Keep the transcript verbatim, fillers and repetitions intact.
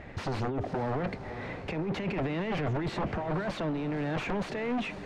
This is Luke Warwick. Can we take advantage of recent progress on the international stage?